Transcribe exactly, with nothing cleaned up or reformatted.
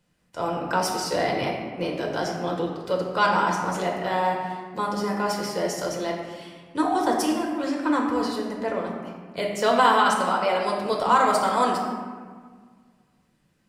on kasvissyöjä, niin, niin tota, sit mulla on tuotu, tuotu kanaa. Sitten mä oon silleen, että ää, mä oon tosiaan kasvissyöjä. Se on silleen, no otat siitä kuule se kanan pois ja syöt ne perunat. Et se on vähän haastavaa vielä, mutta mut arvostan on.